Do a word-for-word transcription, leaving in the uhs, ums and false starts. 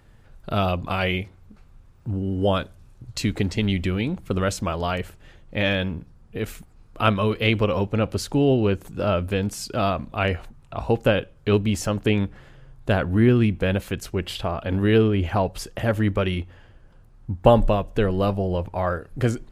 um, I want to continue doing for the rest of my life. And if I'm able to open up a school with uh, Vince, um, I, I hope that it'll be something that really benefits Wichita and really helps everybody bump up their level of art. Because